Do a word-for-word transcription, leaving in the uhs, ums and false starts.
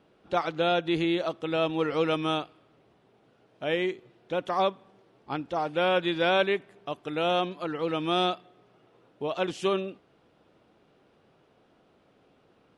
تعداده أقلام العلماء، أي تتعب عن تعداد ذلك أقلام العلماء وألسن